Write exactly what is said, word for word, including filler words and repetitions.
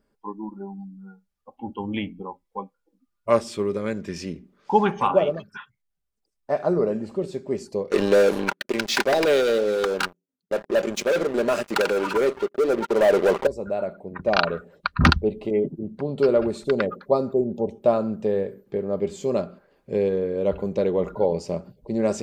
produrre un, appunto un libro? Assolutamente sì. Come fai? Guarda, ma... eh, allora, il discorso è questo. Il, il principale, la, la principale problematica, tra virgolette, è quella di trovare qualcosa da raccontare, perché il punto della questione è quanto è importante per una persona eh, raccontare qualcosa. Quindi una